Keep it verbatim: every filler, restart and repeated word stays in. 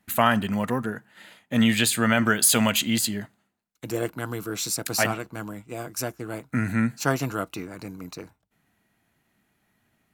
find in what order. And you just remember it so much easier. Eidetic memory versus episodic I, memory. Yeah, exactly right. Mm-hmm. Sorry to interrupt you. I didn't mean to.